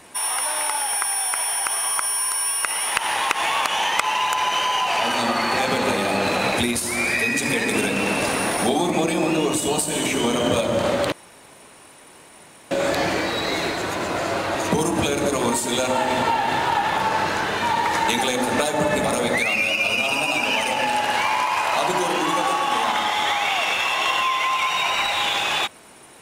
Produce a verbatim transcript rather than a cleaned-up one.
Please தெரிஞ்சு கேட்டுக்கிறேன். ஒவ்வொரு முறையும் வந்து ஒரு சோசியல் இஷ்யூ வரப்ப பொறுப்பில் இருக்கிற ஒரு சிலர் எங்களை கட்டாயப்படுத்தி வர வைக்கிறாங்க. அதனால தான் நாங்கள் வரோம். அதுக்கு ஒரு